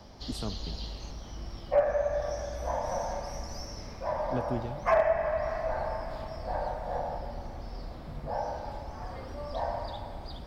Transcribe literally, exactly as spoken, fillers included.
y something. ¿La tuya?